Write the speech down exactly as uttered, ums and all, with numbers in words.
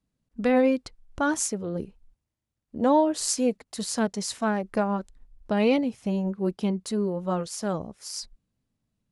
bear it passively, nor seek to satisfy God by anything we can do of ourselves.